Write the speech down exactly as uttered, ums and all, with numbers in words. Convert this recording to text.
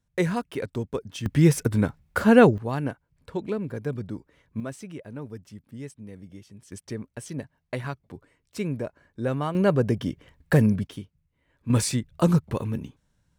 ꯑꯩꯍꯥꯛꯀꯤ ꯑꯇꯣꯞꯄ ꯖꯤ. ꯄꯤ. ꯑꯦꯁ. ꯑꯗꯨꯅ ꯈꯔ ꯋꯥꯅ ꯊꯣꯛꯂꯝꯒꯗꯕꯗꯨ ꯃꯁꯤꯒꯤ ꯑꯅꯧꯕ ꯖꯤ. ꯄꯤ. ꯑꯦꯁ. ꯅꯦꯚꯤꯒꯦꯁꯟ ꯁꯤꯁꯇꯦꯝ ꯑꯁꯤꯅ ꯑꯩꯍꯥꯛꯄꯨ ꯆꯤꯡꯗ ꯂꯝꯃꯥꯡꯅꯕꯗꯒꯤ ꯀꯟꯕꯤꯈꯤ ꯫ ꯃꯁꯤ ꯑꯉꯛꯄ ꯑꯃꯅꯤ !